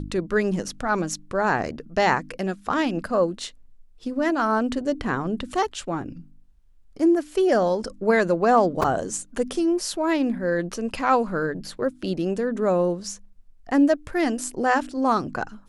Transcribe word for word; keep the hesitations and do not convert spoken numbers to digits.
to bring his promised bride back in a fine coach, he went on to the town to fetch one. In the field where the well was, the king's swineherds and cowherds were feeding their droves, and the prince left Lanka